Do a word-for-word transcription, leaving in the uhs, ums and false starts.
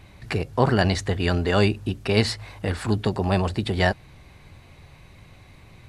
que orlan este guión de hoy y que es el fruto, como hemos dicho ya,